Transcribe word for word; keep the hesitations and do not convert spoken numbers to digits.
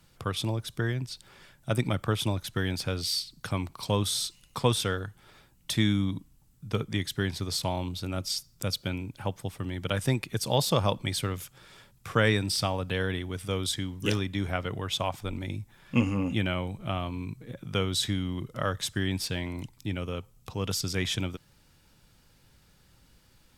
personal experience. I think my personal experience has come close closer to the the experience of the Psalms, and that's that's been helpful for me. But I think it's also helped me sort of pray in solidarity with those who really yeah. do have it worse off than me. Mm-hmm. You know, um, those who are experiencing, you know, the politicization of the